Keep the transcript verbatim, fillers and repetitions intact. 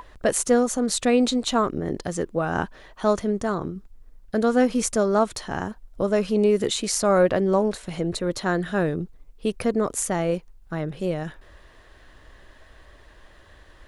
but still some strange enchantment, as it were, held him dumb. And although he still loved her, although he knew that she sorrowed and longed for him to return home, he could not say, "I am here."